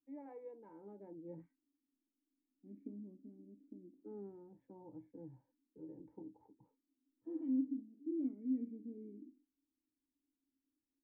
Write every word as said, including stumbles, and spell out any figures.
越来越难了，感觉。生活非常的痛苦。嗯，生活是有点痛苦。我感觉可能育儿也是会